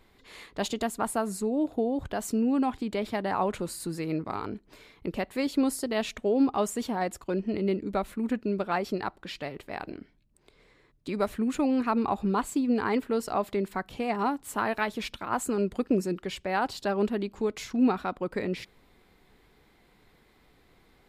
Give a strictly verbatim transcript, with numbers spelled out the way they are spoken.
Da steht das Wasser so hoch, dass nur noch die Dächer der Autos zu sehen waren. In Kettwig musste der Strom aus Sicherheitsgründen in den überfluteten Bereichen abgestellt werden. Die Überflutungen haben auch massiven Einfluss auf den Verkehr. Zahlreiche Straßen und Brücken sind gesperrt, darunter die Kurt-Schumacher-Brücke in St-